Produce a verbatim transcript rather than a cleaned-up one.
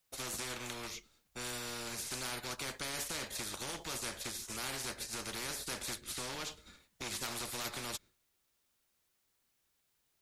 fazer-nos uh, encenar qualquer peça. É preciso roupas, é preciso cenários, é preciso adereços, é preciso pessoas. E estamos a falar com o nosso